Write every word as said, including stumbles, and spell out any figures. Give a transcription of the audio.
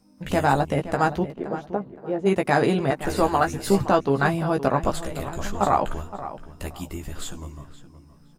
keväällä teettämää tutkimusta. Ja siitä käy ilmi, että suomalaiset suhtautuu näihin hoitorobotteihin varauksella.